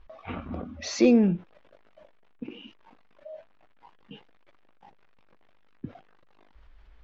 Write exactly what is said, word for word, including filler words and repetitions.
cinc.